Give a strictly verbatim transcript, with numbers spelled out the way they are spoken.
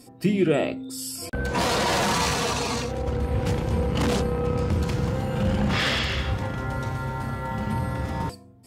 T-Rex.